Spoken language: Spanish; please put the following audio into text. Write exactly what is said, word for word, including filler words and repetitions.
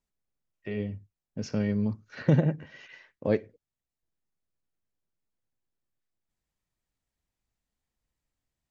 Sí, eso mismo. Hoy,